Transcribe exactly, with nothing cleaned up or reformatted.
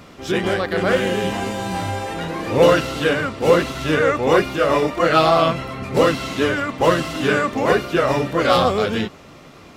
Zing lekker mee. Potje, potje, potje opera. Potje, potje, potje opera.